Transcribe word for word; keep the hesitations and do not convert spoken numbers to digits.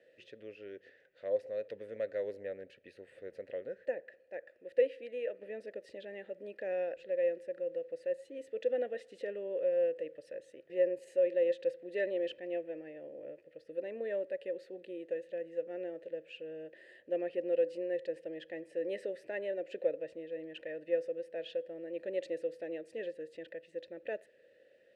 Oczywiście duży chaos, no ale to by wymagało zmiany przepisów centralnych? Tak, tak, bo w tej chwili obowiązek odśnieżania chodnika przylegającego do posesji spoczywa na właścicielu tej posesji. Więc o ile jeszcze spółdzielnie mieszkaniowe mają, po prostu wynajmują takie usługi i to jest realizowane, o tyle przy domach jednorodzinnych często mieszkańcy nie są w stanie, na przykład właśnie jeżeli mieszkają dwie osoby starsze, to one niekoniecznie są w stanie odśnieżyć, to jest ciężka fizyczna praca.